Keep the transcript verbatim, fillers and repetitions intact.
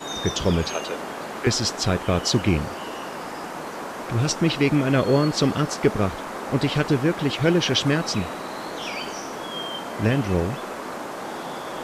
getrommelt hatte, bis es Zeit war zu gehen. »Du hast mich wegen meiner Ohren zum Arzt gebracht und ich hatte wirklich höllische Schmerzen.« »Landro?«